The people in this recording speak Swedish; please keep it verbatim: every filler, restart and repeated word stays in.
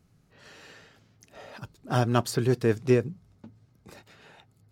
Absolut, det, det